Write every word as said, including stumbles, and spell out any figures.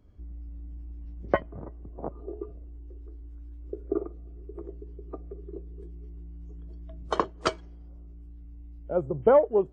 As the belt was